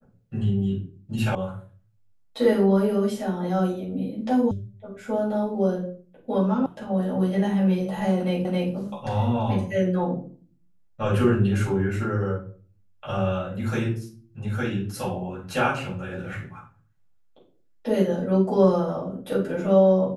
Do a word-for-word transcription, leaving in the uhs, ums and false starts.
你你你想吗？对，我有想要移民，但我怎么说呢？我但我我现在还没太那个那个，没哦，太弄。呃，就是你属于是，呃，你可以你可以走家庭类的是吧？对的，如果就比如说。